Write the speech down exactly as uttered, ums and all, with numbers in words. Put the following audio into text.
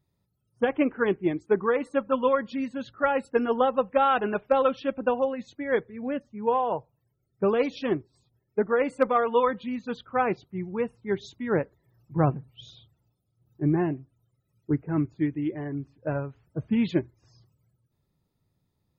Second Corinthians, the grace of the Lord Jesus Christ and the love of God and the fellowship of the Holy Spirit be with you all. Galatians, the grace of our Lord Jesus Christ be with your spirit, brothers. And then we come to the end of Ephesians.